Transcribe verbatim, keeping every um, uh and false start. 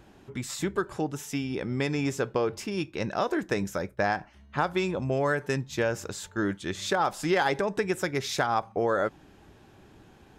It'd be super cool to see Minnie's boutique and other things like that having more than just a Scrooge's shop. So yeah, I don't think it's like a shop or a